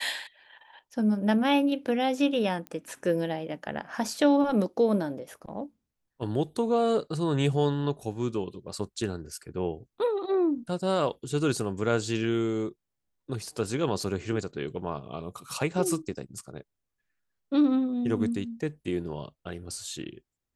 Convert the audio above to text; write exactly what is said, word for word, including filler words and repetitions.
その名前にブラジリアンってつくぐらいだから、発祥は向こうなんですか？まあ元がその日本の古武道とかそっちなんですけど、うんうん。ただ、おっしゃる通りそのブラジルの人たちがまあそれを広めたというか、まあ、あの、か開発って言ったらいいんですかね。うんうんうんうんうん。広げていってっていうのはありますし、